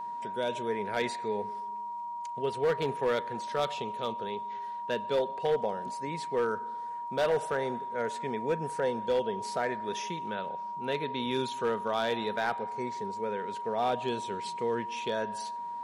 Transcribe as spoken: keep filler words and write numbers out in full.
after graduating high school, was working for a construction company that built pole barns. These were metal framed, or excuse me, wooden framed buildings sided with sheet metal. And they could be used for a variety of applications, whether it was garages or storage sheds,